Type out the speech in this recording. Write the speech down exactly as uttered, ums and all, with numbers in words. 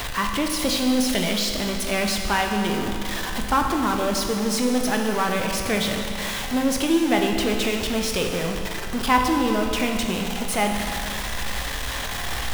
After its fishing was finished and its air supply renewed, I thought the Nautilus would resume its underwater excursion, and I was getting ready to return to my stateroom when Captain Nemo turned to me and said,